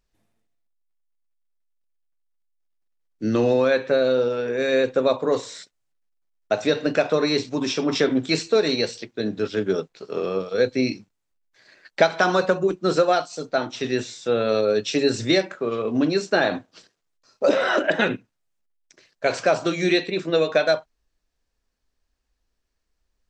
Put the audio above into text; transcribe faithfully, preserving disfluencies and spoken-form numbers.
Ну, это, это вопрос, ответ на который есть в будущем учебнике истории, если кто-нибудь доживет. Это, как там это будет называться там, через, через век, мы не знаем. Как сказано у Юрия Трифонова, когда